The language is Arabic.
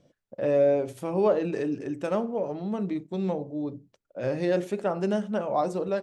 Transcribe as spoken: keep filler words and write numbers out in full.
آه، فهو ال- ال- التنوع عموما بيكون موجود. آه، هي الفكرة عندنا احنا، وعايز اقول لك